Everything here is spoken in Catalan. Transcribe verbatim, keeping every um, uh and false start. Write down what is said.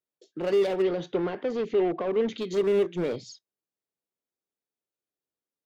Ratlleu-hi les tomates i feu-ho coure uns quinze minuts més.